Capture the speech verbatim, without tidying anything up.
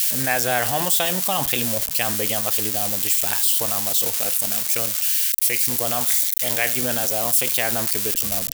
نظرهامو سعی میکنم خیلی محکم بگم و خیلی در موردش بحث کنم و صحبت کنم، چون فکر میکنم انقدری به نظرم فکر کردم که بتونم